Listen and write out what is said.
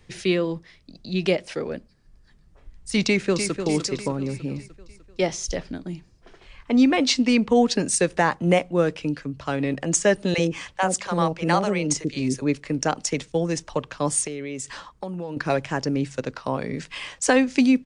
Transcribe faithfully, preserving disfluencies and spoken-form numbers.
feel you get through it. So you do feel do supported feel while you're here? Yes, definitely. And you mentioned the importance of that networking component, and certainly that's come up in other interviews that we've conducted for this podcast series on Wanco Academy for the Cove. So for you